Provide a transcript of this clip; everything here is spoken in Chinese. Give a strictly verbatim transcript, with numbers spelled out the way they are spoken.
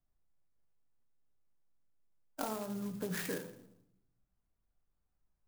嗯，不是。